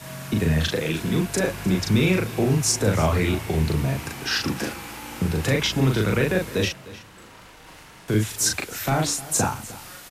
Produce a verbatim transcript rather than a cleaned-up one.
In den nächsten elf Minuten mit mir und der Rahel und dem Matt Studer. Und der Text, den wir darüber reden, das ist fünfzig Vers zehn.